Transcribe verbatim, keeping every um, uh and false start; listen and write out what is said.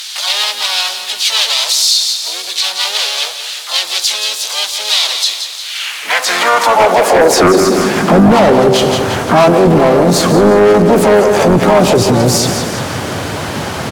Our mind control us, we become aware of the truth of reality. That in your total differences and knowledge and ignorance, we differ in consciousness.